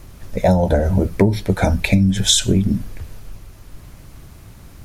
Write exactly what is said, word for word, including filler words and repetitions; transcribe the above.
The elder would both become kings of Sweden.